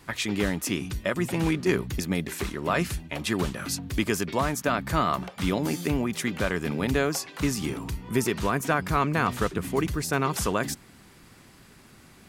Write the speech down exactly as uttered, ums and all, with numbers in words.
Action Guarantee. Everything we do is made to fit your life and your windows. Because at Blinds dot com, the only thing we treat better than windows is you. Visit Blinds dot com now for up to forty percent off select.